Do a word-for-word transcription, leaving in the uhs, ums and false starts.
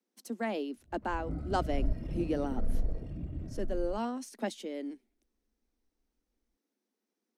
to rave about loving who you love. So the last question